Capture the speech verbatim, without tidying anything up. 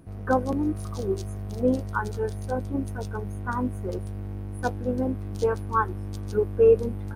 Government schools may under certain circumstances supplement their funds through parent